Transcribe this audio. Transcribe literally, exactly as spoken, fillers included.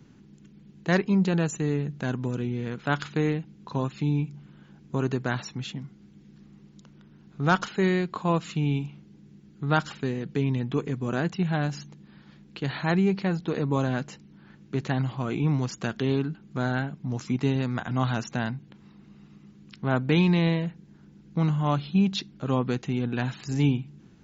در این جلسه درباره وقف کافی وارد بحث میشیم. وقف کافی وقف بین دو عبارتی هست که هر یک از دو عبارت به تنهایی مستقل و مفید معنا هستند و بین اونها هیچ رابطه لفظی